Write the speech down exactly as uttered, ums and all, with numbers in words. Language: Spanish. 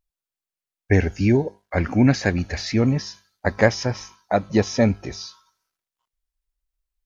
Perdió algunas habitaciones a casas adyacentes.